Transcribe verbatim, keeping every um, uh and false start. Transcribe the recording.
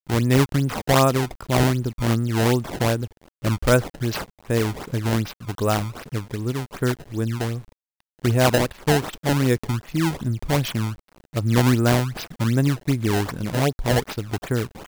When Nathan's father climbed upon the old bed and pressed his face against the glass of the little church window, he had at first only a confused impression of many lamps and many figures in all parts of the church.